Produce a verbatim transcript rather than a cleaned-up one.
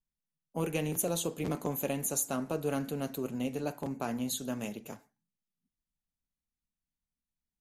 Organizza la sua prima conferenza stampa durante una tournée della compagna in Sud America.